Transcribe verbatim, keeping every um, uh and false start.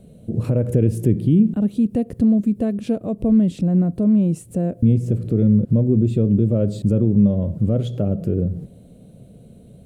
charakterystyki. Architekt mówi także o pomyśle na to miejsce. Miejsce, w którym mogłyby się odbywać zarówno warsztaty,